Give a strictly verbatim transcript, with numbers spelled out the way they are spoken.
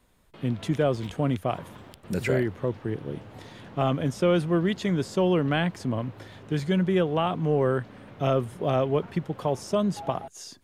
in two thousand twenty-five. That's very right. appropriately. Um, and so as we're reaching the solar maximum, there's going to be a lot more of uh, what people call sunspots.